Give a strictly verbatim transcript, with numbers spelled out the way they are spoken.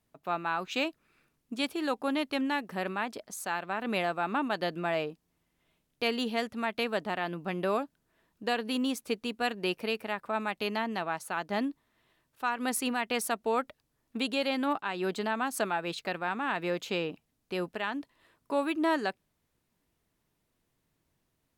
આપવામાં આવશે, જેથી લોકોને તેમના ઘરમાં જ સારવાર મેળવવામાં મદદ મળે. ટેલિહેલ્થ માટે વધારાનું ભંડોળ, દર્દીની સ્થિતિ પર દેખરેખ રાખવા માટેના નવા સાધન, ફાર્મસી માટે સપોર્ટ વગેરેનો આ યોજનામાં સમાવેશ કરવામાં આવ્યો છે. તે ઉપરાંત કોવિડના લક્ષ